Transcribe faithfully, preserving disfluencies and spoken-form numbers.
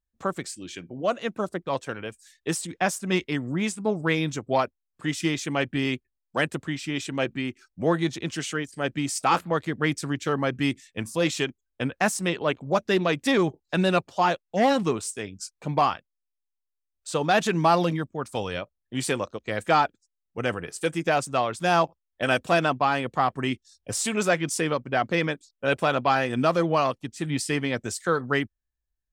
perfect solution. But one imperfect alternative is to estimate a reasonable range of what appreciation might be, rent appreciation might be, mortgage interest rates might be, stock market rates of return might be, inflation, and estimate like what they might do, and then apply all those things combined. So imagine modeling your portfolio, and you say, look, okay, I've got whatever it is, fifty thousand dollars now, and I plan on buying a property as soon as I can save up a down payment, and I plan on buying another one. I'll continue saving at this current rate.